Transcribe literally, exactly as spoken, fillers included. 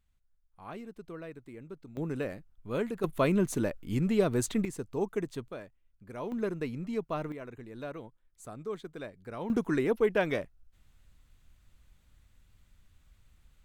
ஆயிரத்து தொள்ளாயிரத்து எண்பத்து மூனுல world cup ஃபைனல்ஸ்ல India west Indies தோக்கடிச்சப்ப கிரவுண்ட்ல இருந்த இந்திய பார்வையாளர்கள் எல்லாரும் சந்தோஷத்துல கிரவுண்டுக்குள்ளேயே போயிட்டாங்க.